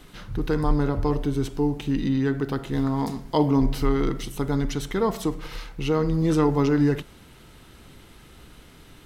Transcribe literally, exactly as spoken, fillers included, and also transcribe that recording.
Tutaj mamy raporty ze spółki i jakby taki no, ogląd przedstawiany przez kierowców, że oni nie zauważyli jak